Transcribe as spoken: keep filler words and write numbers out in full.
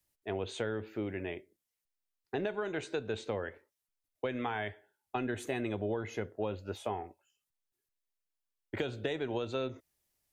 and was served food and ate. I never understood this story when my understanding of worship was the songs. Because David was a